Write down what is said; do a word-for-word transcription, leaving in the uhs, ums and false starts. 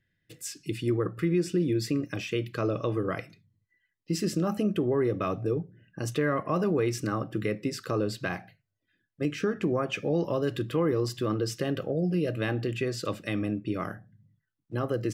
if you were previously using a shade color override. This is nothing to worry about though, as there are other ways now to get these colors back. Make sure to watch all other tutorials to understand all the advantages of M N P R. Now that this